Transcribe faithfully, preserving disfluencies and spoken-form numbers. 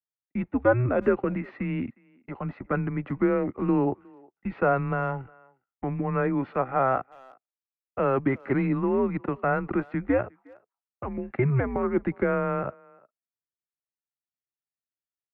itu kan ada kondisi ya kondisi pandemi juga, lu di sana memulai usaha uh, bakery lu gitu kan, terus juga uh, mungkin memang ketika